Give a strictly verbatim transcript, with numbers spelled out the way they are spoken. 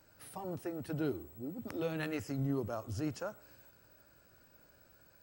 fun thing to do. We wouldn't learn anything new about zeta.